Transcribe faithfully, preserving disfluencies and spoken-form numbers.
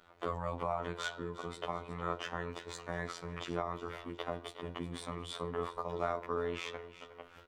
The robotics group was talking about trying to snag some geography types to do some sort of collaboration.